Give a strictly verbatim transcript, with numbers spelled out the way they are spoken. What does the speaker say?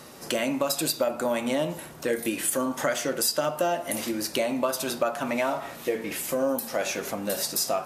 gangbusters about going in, there'd be firm pressure to stop that, and if he was gangbusters about coming out, there'd be firm pressure from this to stop